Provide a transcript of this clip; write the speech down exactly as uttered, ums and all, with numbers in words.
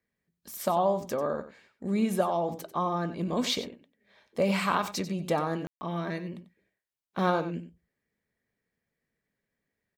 solved or resolved on emotion. They have to be done on um,